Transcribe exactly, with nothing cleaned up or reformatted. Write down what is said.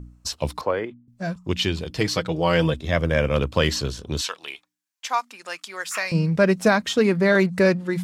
of clay, yeah. which is, it tastes like a wine like you haven't had at other places. And it's certainly chalky, like you were saying, but it's actually a very good